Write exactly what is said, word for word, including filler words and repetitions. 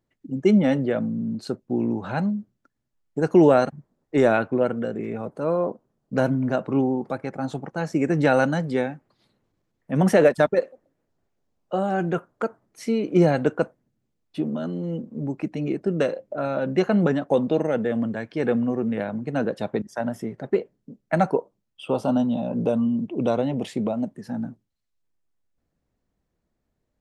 Intinya jam sepuluhan kita keluar. Iya, keluar dari hotel dan nggak perlu pakai transportasi, kita jalan aja. Emang sih agak capek. Eh deket sih, iya deket. Cuman Bukit Tinggi itu da- eh, dia kan banyak kontur, ada yang mendaki, ada yang menurun ya. Mungkin agak capek di sana sih. Tapi enak kok suasananya dan udaranya bersih banget di sana.